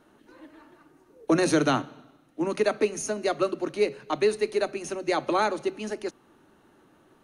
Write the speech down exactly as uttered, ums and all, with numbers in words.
¿O no es verdad? Uno queda pensando y hablando, porque a veces usted queda pensando de hablar, usted piensa que